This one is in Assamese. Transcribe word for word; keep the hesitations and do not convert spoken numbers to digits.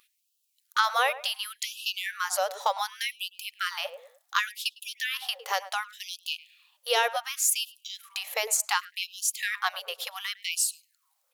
আমাৰ তিনিওটা সেনাৰ মাজত সমন্বয় বৃদ্ধি পালে আৰু ক্ষিপ্ৰতাৰে সিদ্ধান্তৰ ফলতে ইয়াৰ বাবে চিফ অফ ডিফেন্স ষ্টাফ ব্যৱস্থাৰ আমি দেখিবলৈ পাইছোঁ।